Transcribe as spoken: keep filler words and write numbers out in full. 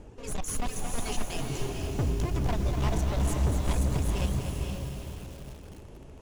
Exercício de planejamento. Tudo para tornar as pessoas mais eficientes.